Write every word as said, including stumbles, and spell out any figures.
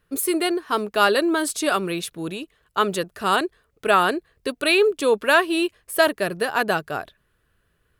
أمۍ سٕنٛدٮ۪ن ہم کالَن منٛز چھِ امریش پوری، امجد خان، پران تہٕ پریم چوپڑا ہی سرکردٕ اداکار۔